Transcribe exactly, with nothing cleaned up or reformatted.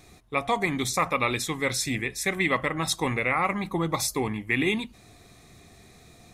La toga indossata dalle sovversive serviva per nascondere armi come bastoni, veleni